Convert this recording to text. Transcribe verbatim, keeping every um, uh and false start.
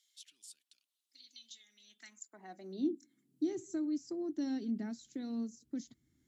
industrial sector. Good evening, Jeremy. Thanks for having me. Yes, so we saw the industrials pushed